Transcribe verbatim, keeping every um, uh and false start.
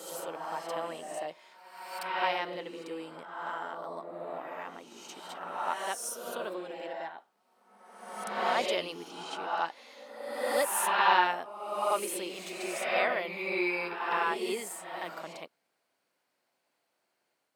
sort of plateauing. So I am going to be doing uh, a lot more around my YouTube channel. But that's sort of a little bit about my journey with YouTube. But let's uh, obviously introduce Erin, who uh, is a content